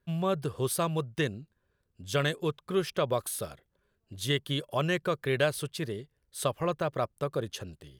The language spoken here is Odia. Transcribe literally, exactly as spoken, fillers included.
ମହମ୍ମଦ୍ ହୁସାମୁଦ୍ଦିନ୍ ଜଣେ ଉତ୍କୃଷ୍ଟ ବକ୍ସର୍, ଯିଏକି ଅନେକ କ୍ରୀଡ଼ା ସୂଚୀରେ ସଫଳତା ପ୍ରାପ୍ତ କରିଛନ୍ତି ।